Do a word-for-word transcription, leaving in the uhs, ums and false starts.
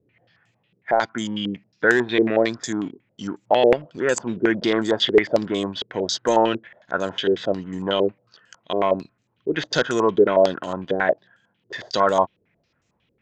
Happy Thursday morning to you all. We had some good games yesterday, some games postponed, as I'm sure some of you know. Um, we'll just touch a little bit on on that to start off.